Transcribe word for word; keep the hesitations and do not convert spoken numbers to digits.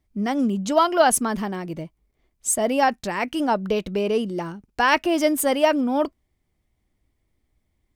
ನಂಗ್ ನಿಜ್ವಾಗ್ಲೂ ಅಸಮಾಧಾನ ಆಗಿದೆ. ಸರಿಯಾದ್ ಟ್ರ್ಯಾಕಿಂಗ್ ಅಪ್ಡೇಟ್ ಬೇರೆ ಇಲ್ಲ, ಪ್ಯಾಕೇಜನ್ ಸರ್ಯಾಗ್ ನೋಡ್